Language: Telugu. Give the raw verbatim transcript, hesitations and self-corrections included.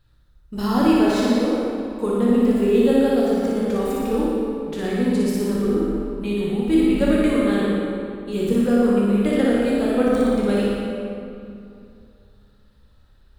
భారీ వర్షంలో కొండమీద వేగంగా కదులుతున్న ట్రాఫిక్లో డ్రైవింగ్ చేస్తున్నప్పుడు నేను ఊపిరి బిగబట్టి ఉన్నాను. ఎదురుగా కొన్ని మీటర్ల వరకే కనబడుతూ ఉంది మరి.